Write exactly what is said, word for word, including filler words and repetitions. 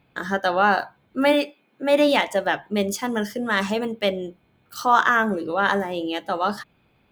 อะค่ะแต่ว่าไม่ไม่ได้อยากจะแบบเมนชั่นมันขึ้นมาให้มันเป็นข้ออ้างหรือว่าอะไรอย่างเงี้ยแต่ว่า